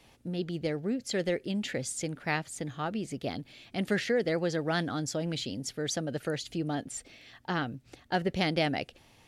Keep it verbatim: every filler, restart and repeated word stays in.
maybe their roots or their interests in crafts and hobbies again. And for sure, there was a run on sewing machines for some of the first few months um, of the pandemic.